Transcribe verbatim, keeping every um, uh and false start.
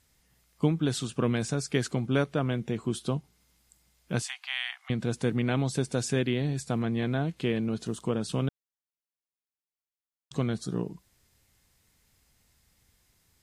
cumple sus promesas, que es completamente justo. Así que mientras terminamos esta serie esta mañana, que en nuestros corazones, con nuestro